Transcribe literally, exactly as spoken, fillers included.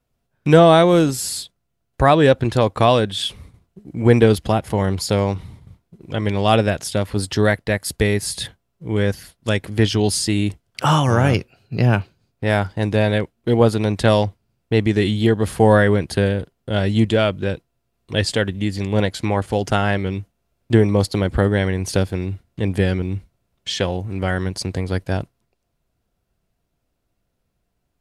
No, I was probably up until college Windows platform. So, I mean, a lot of that stuff was DirectX based with like Visual C. Oh, right. Uh, yeah. Yeah. And then it, it wasn't until maybe the year before I went to uh, U W that I started using Linux more full time and doing most of my programming and stuff in, in Vim and shell environments and things like that.